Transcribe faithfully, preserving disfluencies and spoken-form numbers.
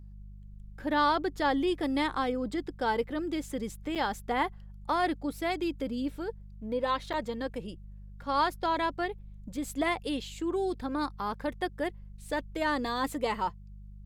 खराब चाल्ली कन्नै आयोजत कार्यक्रम दे सरिस्ते आस्तै हर कुसै दी तरीफ निराशाजनक ही, खास तौरा पर जिसलै एह् शुरू थमां आखर तक्कर सत्यानास गै हा।